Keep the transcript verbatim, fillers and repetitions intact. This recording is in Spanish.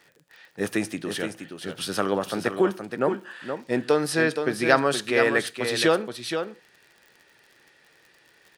de esta institución. Esta institución. Pues es algo bastante es algo cool, bastante ¿no? Cool, ¿no? Entonces, Entonces, pues digamos, pues, digamos que, que la exposición, que la exposición